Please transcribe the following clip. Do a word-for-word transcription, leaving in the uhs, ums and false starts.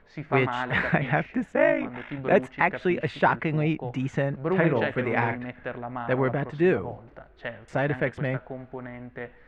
Which I have to say, that's actually a shockingly decent title for the act that we're about to do. Side Effects make